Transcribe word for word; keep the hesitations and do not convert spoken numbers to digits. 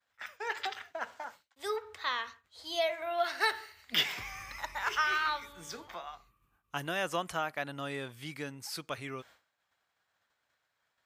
Superhero. Super. Ein neuer Sonntag, eine neue Vegan Superhero.